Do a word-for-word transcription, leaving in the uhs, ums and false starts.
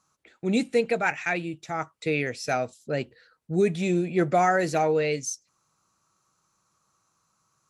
when you think about how you talk to yourself, like, would you, your bar is always,